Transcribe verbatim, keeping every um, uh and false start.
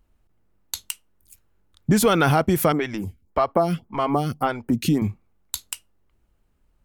Dis one na happy family, papa, mama and pikin.